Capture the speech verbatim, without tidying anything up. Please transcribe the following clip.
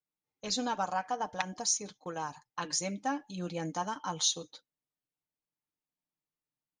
És una barraca de planta circular, exempta i orientada al sud.